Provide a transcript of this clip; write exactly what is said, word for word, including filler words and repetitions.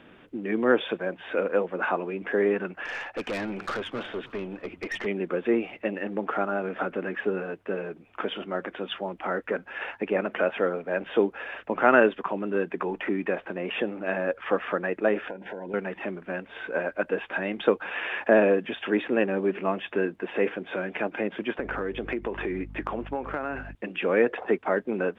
numerous events uh, over the Halloween period, and again Christmas has been e- extremely busy in, in Buncrana. We've had the likes of the, the Christmas markets at Swan Park, and again a plethora of events. So Buncrana is becoming the, the go-to destination uh, for, for nightlife and for other nighttime events uh, at this time. So uh, just recently now we've launched the, the Safe and Sound campaign, so just encouraging people to, to come to Buncrana, enjoy it, take part in the